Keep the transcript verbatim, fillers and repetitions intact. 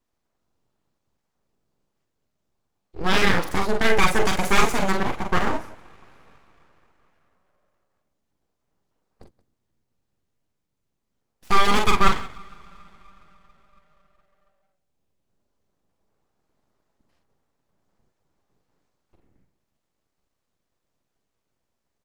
Wow, está súper interesante. ¿Te sabes el nombre, te acuerdas? ¿Sabes te acuerdas?